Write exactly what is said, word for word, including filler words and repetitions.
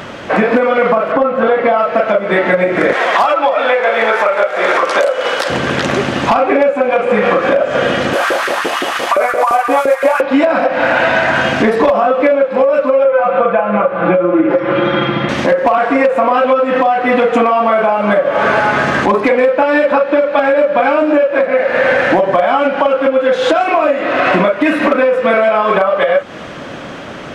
जितने मैंने बचपन से लेकर आज तक कभी देखे नहीं थे। हर मोहल्ले गली में संघर्षशील प्रोटेस्ट, हर जगह संघर्षशील प्रोटेस्ट। अगर पार्टियों ने क्या किया है इसको हल्के में थोड़े थोड़े में आपको जानना जरूरी है। एक पार्टी है समाजवादी पार्टी जो चुनाव मैदान में उसके नेता एक हफ्ते पहले बयान देते हैं, वो बयान पढ़ के मुझे शर्म आई कि मैं किस प्रदेश में रह रहा हूं जहां पे